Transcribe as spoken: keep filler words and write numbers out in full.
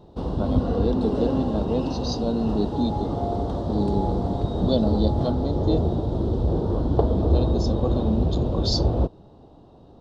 para poder meterme en la red social de Twitter. Eh, bueno, y actualmente estar en desacuerdo con muchas cosas.